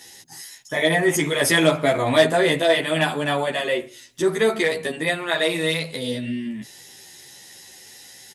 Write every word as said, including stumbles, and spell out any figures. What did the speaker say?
Sacarían de circulación los perros. Bueno, está bien, está bien, es una, una buena ley. Yo creo que tendrían una ley de, eh,